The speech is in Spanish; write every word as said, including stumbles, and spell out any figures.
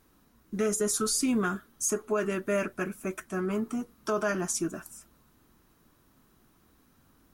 Desde su cima se puede ver perfectamente toda la ciudad.